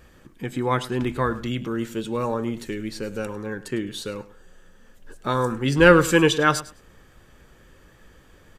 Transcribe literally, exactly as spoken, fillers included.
If you watch the IndyCar debrief as well on YouTube, he said that on there too. So um, he's never finished out.